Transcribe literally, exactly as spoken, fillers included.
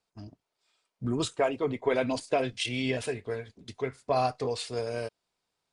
Mm. Blues carico di quella nostalgia, sai, di quel, di quel pathos. eh.